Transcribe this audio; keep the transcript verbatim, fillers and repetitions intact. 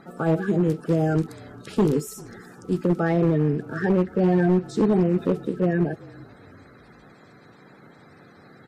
five hundred gram piece. You can buy them in one hundred gram, two hundred fifty gram.